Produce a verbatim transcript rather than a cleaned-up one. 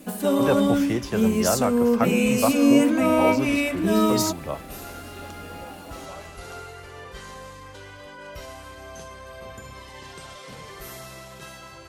Und der Prophet Jeremia lag gefangen im Wachhof im Hause des Königs von Juda.